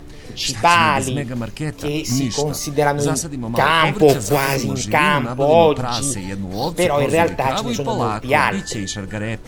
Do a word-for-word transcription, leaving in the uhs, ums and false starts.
principali che si considerano in campo, quasi in campo oggi, però in realtà ce ne sono molti altri.